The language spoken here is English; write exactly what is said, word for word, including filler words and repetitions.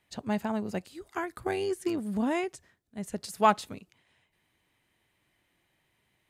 My family was like, you are crazy. What? And I said, just watch me.